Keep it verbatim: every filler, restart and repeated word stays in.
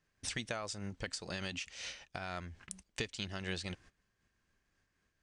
three thousand pixel image. um, fifteen hundred is going to